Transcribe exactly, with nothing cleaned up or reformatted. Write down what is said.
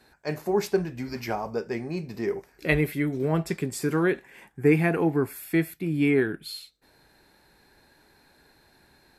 and force them to do the job that they need to do. And if you want to consider it, they had over fifty years